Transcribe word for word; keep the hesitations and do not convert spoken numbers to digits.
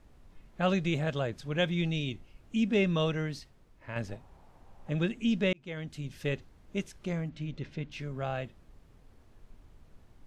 L E D headlights, whatever you need, eBay Motors has it. And with eBay Guaranteed Fit, it's guaranteed to fit your ride.